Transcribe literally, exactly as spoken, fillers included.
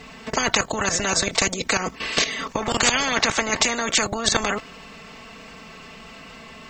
pata kura zinazohitajika. Wabunge hao watafanya tena uchaguzi wa